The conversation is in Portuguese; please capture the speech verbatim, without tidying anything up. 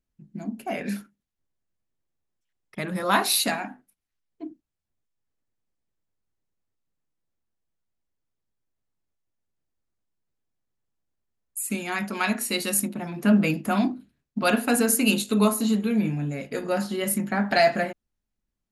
Não quero. Quero relaxar. Sim, ai, tomara que seja assim pra mim também. Então, bora fazer o seguinte: tu gosta de dormir, mulher? Eu gosto de ir assim pra praia pra.